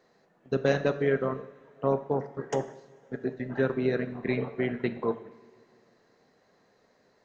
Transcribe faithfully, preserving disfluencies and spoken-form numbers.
The band appeared on Top of the Pops with Ginger wearing green fielding goggles.